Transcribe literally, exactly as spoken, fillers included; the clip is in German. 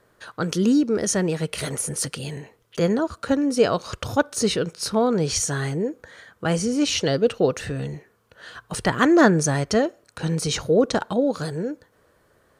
und lieben es, an ihre Grenzen zu gehen. Dennoch können sie auch trotzig und zornig sein, weil sie sich schnell bedroht fühlen. Auf der anderen Seite können sich rote Auren